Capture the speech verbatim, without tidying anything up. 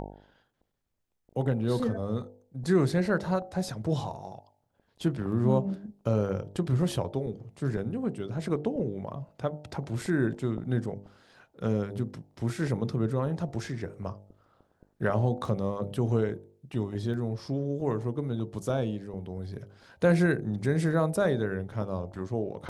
我感觉有是的，可能就有些事儿他他想不好，就比如说嗯呃，就比如说小动物，就人就会觉得它是个动物嘛，它它不是就那种呃就不不是什么特别重要，因为它不是人嘛，然后可能就会有一些这种疏忽，或者说根本就不在意这种东西。但是你真是让在意的人看到了，比如说我